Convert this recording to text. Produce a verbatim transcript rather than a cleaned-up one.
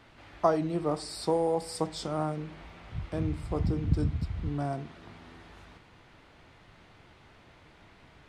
I never saw such an infatuated man.